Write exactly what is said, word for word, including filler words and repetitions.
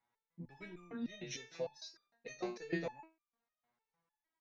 Bruno Liljefortz est enterré dans